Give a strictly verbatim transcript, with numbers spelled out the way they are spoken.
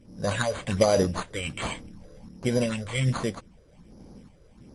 The House divided speech, given on June sixteenth.